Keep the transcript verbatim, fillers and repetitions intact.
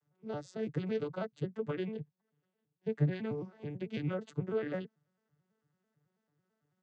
నా సైకిల్ మీద ఒక చెట్టు పడింది. ఇక నేను ఇంటికి నడుచుకుంటూ వెళ్ళాలి.